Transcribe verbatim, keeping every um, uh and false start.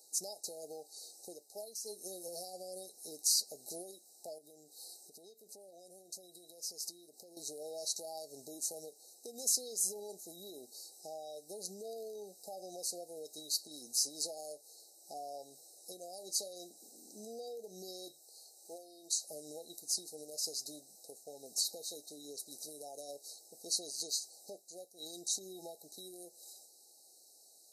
It's not terrible. For the price that they have on it, it's a great bargain. If you're looking for a one hundred twenty gig S S D to put as your O S drive and boot from it, then this is the one for you. Uh, there's no problem whatsoever with these speeds. These are, um, you know, I would say low to mid range on what you could see from an S S D performance, especially through U S B three point oh. If this was just hooked directly into my computer,